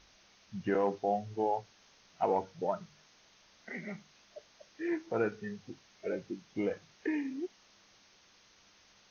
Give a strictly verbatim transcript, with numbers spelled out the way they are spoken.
Yo pongo a Box Bunny. para simple, para simple.